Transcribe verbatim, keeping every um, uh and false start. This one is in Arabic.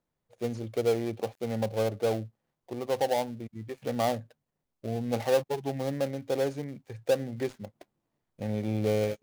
تنزل كده إيه، تروح سينما، تغيّر جو، كل ده طبعًا بي بيفرق معاك. ومن الحاجات برضه المهمة إن أنت لازم تهتم بجسمك، يعني ال